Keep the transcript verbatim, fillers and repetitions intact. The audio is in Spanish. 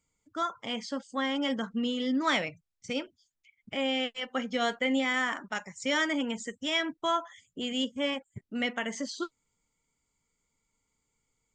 Eso fue en el dos mil nueve, ¿sí? Eh, pues yo tenía vacaciones en ese tiempo y dije, me parece